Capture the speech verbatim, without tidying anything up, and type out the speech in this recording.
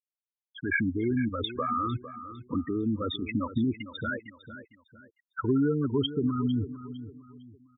zwischen dem, was war, und dem, was sich noch nicht zeigt. Früher wusste man,